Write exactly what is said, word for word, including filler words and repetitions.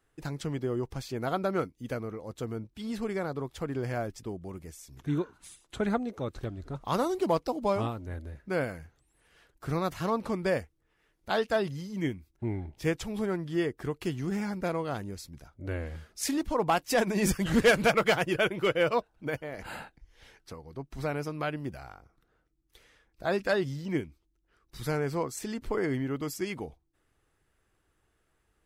당첨이 되어 요파씨에 나간다면 이 단어를 어쩌면 삐 소리가 나도록 처리를 해야 할지도 모르겠습니다. 이거 처리합니까? 어떻게 합니까? 안 하는 게 맞다고 봐요. 아, 네네. 네. 그러나 단언컨대 딸딸 이는 음. 제 청소년기에 그렇게 유해한 단어가 아니었습니다. 네. 슬리퍼로 맞지 않는 이상 유해한 단어가 아니라는 거예요. 네. 적어도 부산에선 말입니다. 딸딸 이는 부산에서 슬리퍼의 의미로도 쓰이고